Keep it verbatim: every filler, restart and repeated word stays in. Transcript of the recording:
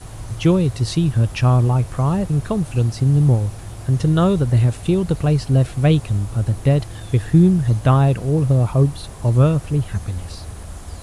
Joy to see her childlike pride and confidence in them all, and to know that they have filled the place left vacant by the dead with whom had died all her hopes of earthly happiness.